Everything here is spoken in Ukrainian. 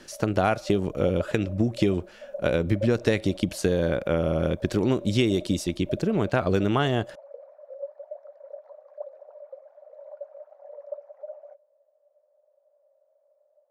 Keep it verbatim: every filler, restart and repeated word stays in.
стандартів, хендбуків, бібліотек, які б це підтримували. Ну, є якісь, які підтримують, та, але немає.